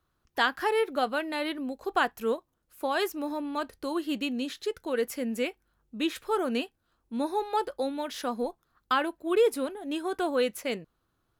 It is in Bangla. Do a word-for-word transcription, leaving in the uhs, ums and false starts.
তাখারের গভর্নরের মুখপাত্র ফয়েজ মোহম্মদ তৌহিদি নিশ্চিত করেছেন যে বিস্ফোরণে মোহম্মদ ওমর সহ আরও কুড়ি জন নিহত হয়েছেন।